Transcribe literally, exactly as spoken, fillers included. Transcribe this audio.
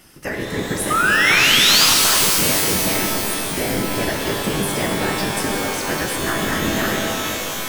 thirty-three percent then get a fifteen stem budget tools for just nine ninety-nine.